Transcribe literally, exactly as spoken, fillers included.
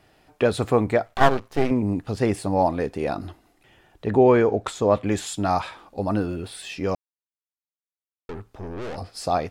Så funkar allting precis som vanligt igen. Det går ju också att lyssna om man nu gör på sajt